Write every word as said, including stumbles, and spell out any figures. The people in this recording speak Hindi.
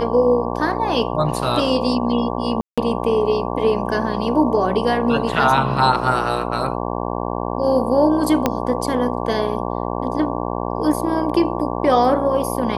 वो था ना एक, कौन सा? तेरी मेरी मेरी तेरी प्रेम कहानी, वो बॉडीगार्ड मूवी अच्छा, का हाँ सॉन्ग। हाँ हाँ हाँ। वो वो मुझे बहुत अच्छा लगता है। मतलब उसमें उनकी प्योर वॉइस सुनाई